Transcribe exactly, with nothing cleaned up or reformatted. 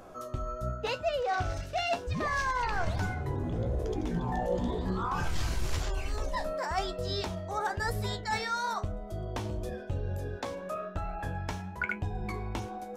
出てよ船長。太一、お話いたよ。